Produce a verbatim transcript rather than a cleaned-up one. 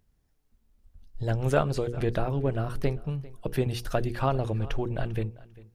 Langsam sollten wir darüber nachdenken, ob wir nicht radikalere Methoden anwenden.